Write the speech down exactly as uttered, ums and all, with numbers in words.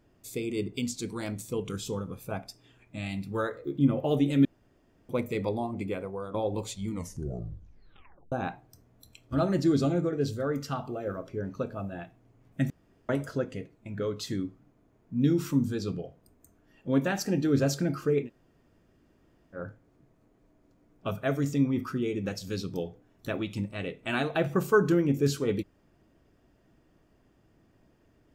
faded Instagram filter sort of effect, and where, you know, all the images look like they belong together, where it all looks uniform. That. What I'm going to do is I'm going to go to this very top layer up here and click on that, and right click it and go to New from Visible. And what that's going to do is that's going to create an of everything we've created that's visible that we can edit. And I, I prefer doing it this way because